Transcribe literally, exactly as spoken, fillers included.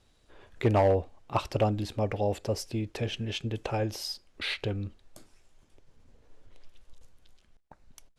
Genau, achte dann diesmal drauf, dass die technischen Details stimmen.